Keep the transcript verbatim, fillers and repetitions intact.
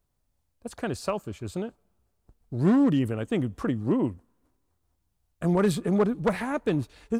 That's kind of selfish, isn't it? Rude even. I think it's pretty rude. And what is and what what happens?